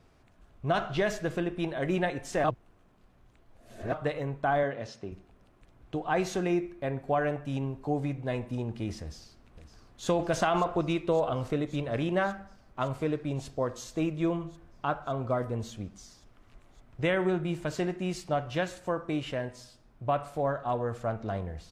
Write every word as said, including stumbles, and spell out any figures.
Not just the Philippine Arena itself, but the entire estate, to isolate and quarantine COVID nineteen cases. So kasama po dito ang Philippine Arena, ang Philippine Sports Stadium, at ang Garden Suites. There will be facilities not just for patients, but for our frontliners.